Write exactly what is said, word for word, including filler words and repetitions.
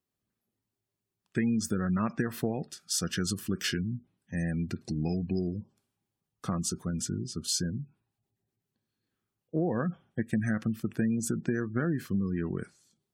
things that are not their fault, such as affliction and the global consequences of sin. Or it can happen for things that they're very familiar with,